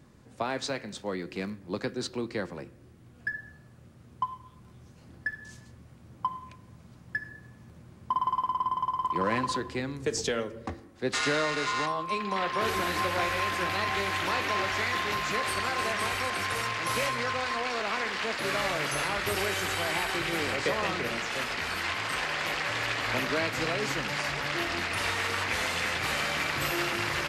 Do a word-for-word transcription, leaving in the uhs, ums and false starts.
Five seconds for you, Kim. Look at this clue carefully. Your answer, Kim? Fitzgerald. Fitzgerald is wrong. Ingmar Bergman is the right answer, and that gives Michael the championship. Come out of there, Michael. And Kim, you're going away with one hundred fifty dollars. And our good wishes for a happy new year. Okay, so thank you. Congratulations.